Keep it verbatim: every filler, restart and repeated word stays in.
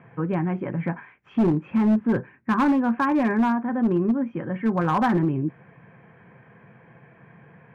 邮件他写的是请签字，然后那个发件人呢，他的名字写的是我老板的名字。